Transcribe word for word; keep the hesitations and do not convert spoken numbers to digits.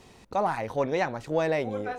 ก็หลายคนก็อยากมาช่วยอะไรอย่างนี้